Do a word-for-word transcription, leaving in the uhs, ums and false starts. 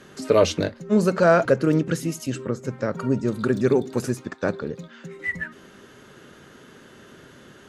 страшное. Музыка, которую не просвистишь просто так, выйдя в гардероб после спектакля.